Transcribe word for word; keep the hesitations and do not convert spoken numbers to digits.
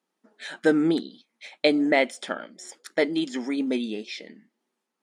The me, in meds terms, that needs remediation.